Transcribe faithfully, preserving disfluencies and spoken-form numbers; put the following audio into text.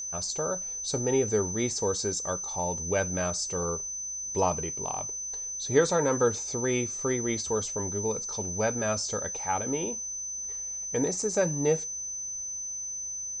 master. So many of their resources are called Webmaster blobbity blob. So here's our number three free resource from Google. It's called Webmaster Academy. And this is a nifty